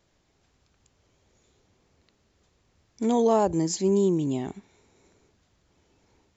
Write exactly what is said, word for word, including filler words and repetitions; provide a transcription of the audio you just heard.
ну ладно извини меня